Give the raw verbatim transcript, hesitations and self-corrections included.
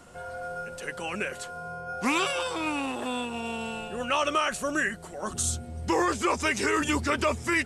and take on it. You're not a match for me, Quarks. There is nothing here you can defeat